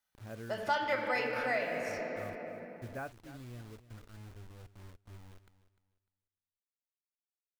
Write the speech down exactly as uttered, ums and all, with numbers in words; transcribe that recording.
competitors. The Thunder break craze. So, that's in the end what's going to earn you the role.